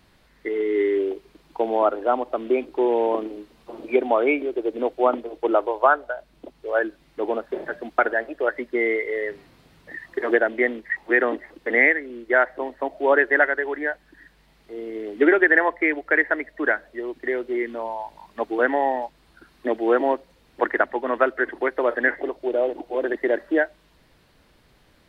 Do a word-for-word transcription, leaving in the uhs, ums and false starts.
eh, como arriesgamos también con, con Guillermo Abello, que terminó jugando por las dos bandas. Yo a él lo conocí hace un par de añitos, así que eh, creo que también pudieron tener y ya son, son jugadores de la categoría. Eh, yo creo que tenemos que buscar esa mixtura. Yo creo que no, no podemos, no podemos, porque tampoco nos da el presupuesto para tener solo jugadores, jugadores de jerarquía.